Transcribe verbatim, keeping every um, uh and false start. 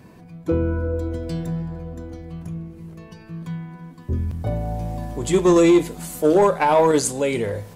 Would you believe four hours later,